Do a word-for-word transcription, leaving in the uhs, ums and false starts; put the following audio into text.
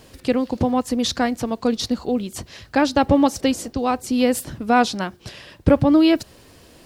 w kierunku pomocy mieszkańcom okolicznych ulic. Każda pomoc w tej sytuacji jest ważna. Proponuję